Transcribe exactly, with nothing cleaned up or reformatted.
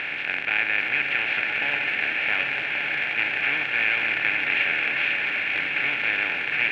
and by their mutual support and help improve their own conditions, improve their own